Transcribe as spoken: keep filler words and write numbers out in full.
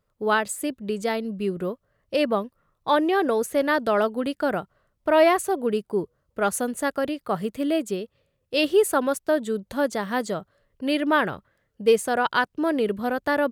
warship design bureau ଏବଂ ଅନ୍ୟ ନୌସେନା ଦଳଗୁଡ଼ିକର ପ୍ରୟାସଗୁଡ଼ିକୁ ପ୍ରଶଂସା କରି କହିଥିଲେ ଯେ ଏହି ସମସ୍ତ ଯୁଦ୍ଧ ଜାହାଜ ନିର୍ମାଣ ଦେଶର ଆତ୍ମନିର୍ଭରତାର